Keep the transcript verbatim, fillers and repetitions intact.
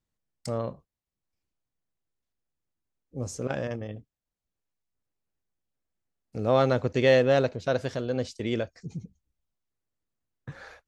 اه. بس لا يعني، اللي هو انا كنت جاي بالك مش عارف ايه، خلينا اشتري لك.